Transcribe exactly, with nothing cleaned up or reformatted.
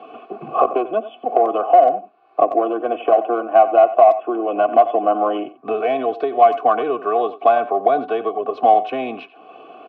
a business or their home of where they're going to shelter and have that thought through and that muscle memory. The annual statewide tornado drill is planned for Wednesday, but with a small change.